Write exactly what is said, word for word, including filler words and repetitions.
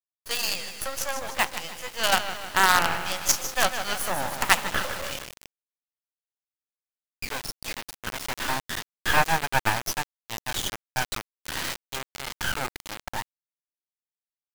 所以周深，我感觉这个啊、呃、年轻的歌手还可以。而且他他在那个男生里面的属那种音乐特别广，